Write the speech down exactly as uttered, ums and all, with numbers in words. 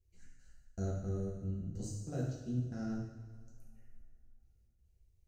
Eee, pozwolę ci na